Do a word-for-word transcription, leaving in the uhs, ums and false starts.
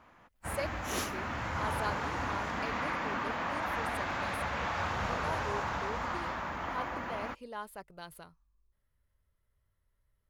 Set ਉੱਤੇ ਆਜ਼ਾਦੀ ਨਾਲ ਏਧਰ ਓਧਰ ਤੁਰ ਫਿਰ ਸਕਦਾ ਸਾਂ, ਬਿਨਾਂ ਰੋਕ ਟੋਕ ਦੇ ਹੱਥ ਪੈਰ ਹਿਲਾ ਸਕਦਾ ਸਾਂ.